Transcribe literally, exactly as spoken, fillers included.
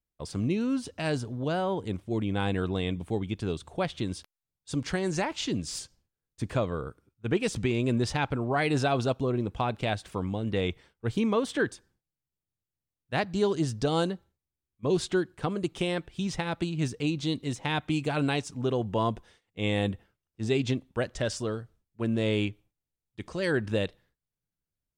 Some news as well in forty-niner land before we get to those questions. Some transactions to cover. The biggest being, and this happened right as I was uploading the podcast for Monday, Raheem Mostert. That deal is done. Mostert coming to camp. He's happy. His agent is happy. Got a nice little bump. And his agent, Brett Tessler, when they declared that